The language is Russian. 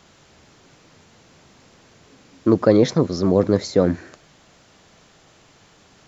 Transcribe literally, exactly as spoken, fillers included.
Ну конечно возможно всё